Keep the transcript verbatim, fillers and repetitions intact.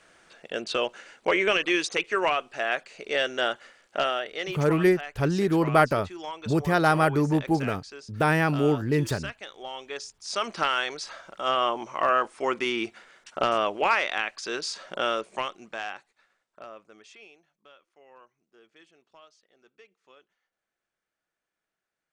And so what you're going to do is take your rod pack and uh, uh, any घरले थल्ली रोडबाट मोथ्या लामा डुबु पुग्न दायाँ mode लिन्छन्. The second longest sometimes um, are for the uh, y axis, uh, front and back of the machine, but for the Vision Plus and the Bigfoot